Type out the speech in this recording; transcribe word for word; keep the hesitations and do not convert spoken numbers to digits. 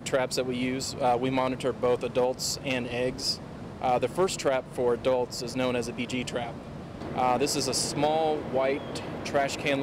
Traps that we use, uh, we monitor both adults and eggs. Uh, the first trap for adults is known as a B G trap. Uh, this is a small white trash can